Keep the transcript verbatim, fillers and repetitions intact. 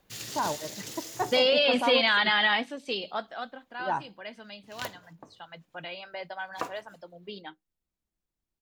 Sour. Sí, sí, no, no, no, eso sí, ot- otros tragos sí, Ya. por eso me dice, bueno, me- yo me- por ahí en vez de tomar una cerveza me tomo un vino.